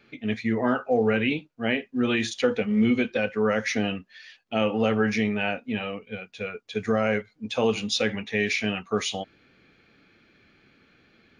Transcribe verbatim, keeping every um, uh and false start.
And if you aren't already, right, really start to move it that direction, uh, leveraging that, you know, uh, to, to drive intelligent segmentation and personal